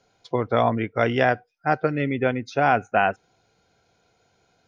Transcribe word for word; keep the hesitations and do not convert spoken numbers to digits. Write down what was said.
پاسپورت آمریکایی‌ات حتی نمی‌دانی چه از دست